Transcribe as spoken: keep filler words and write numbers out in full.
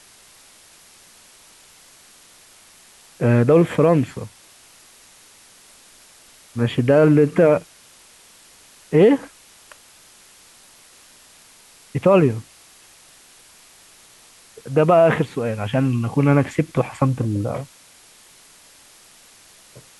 آه، دولة فرنسا. ماشي، ده اللي انت. ايه؟ ايطاليا. ده بقى اخر سؤال عشان اكون انا كسبت وحسمت ال...